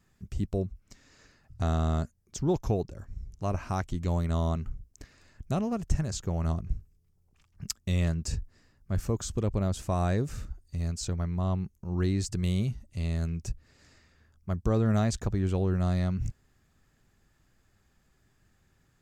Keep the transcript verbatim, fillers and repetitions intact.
people. Uh, it's real cold there. A lot of hockey going on. Not a lot of tennis going on. And my folks split up when I was five, and so my mom raised me, and my brother and I is a couple years older than I am.